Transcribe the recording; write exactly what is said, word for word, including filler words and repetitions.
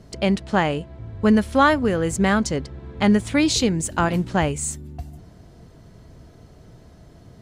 end play, when the flywheel is mounted and the three shims are in place.